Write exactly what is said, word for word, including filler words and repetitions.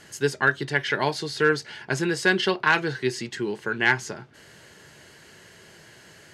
So this architecture also serves as an essential advocacy tool for NASA.